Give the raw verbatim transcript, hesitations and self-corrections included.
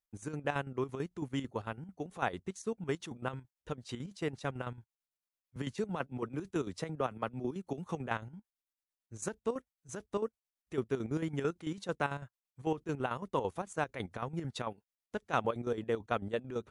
Dương đan đối với tu vi của hắn cũng phải tích xúc mấy chục năm, thậm chí trên trăm năm. Vì trước mặt một nữ tử tranh đoạt mặt mũi cũng không đáng. Rất tốt, rất tốt, tiểu tử ngươi nhớ kỹ cho ta. Vô Tương lão tổ phát ra cảnh cáo nghiêm trọng, tất cả mọi người đều cảm nhận được